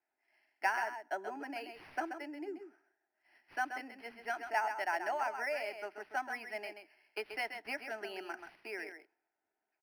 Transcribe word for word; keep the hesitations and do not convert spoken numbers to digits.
God illuminates something new. Something that just jumps out that I know I've read, but for some reason it, it sets differently in my spirit.